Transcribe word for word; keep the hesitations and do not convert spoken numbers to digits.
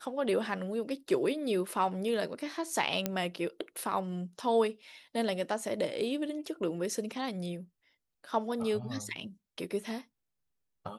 không có điều hành nguyên một cái chuỗi nhiều phòng như là các khách sạn mà kiểu ít phòng thôi, nên là người ta sẽ để ý với đến chất lượng vệ sinh khá là nhiều, không có như khách Ờ, sạn kiểu kiểu thế. ờ.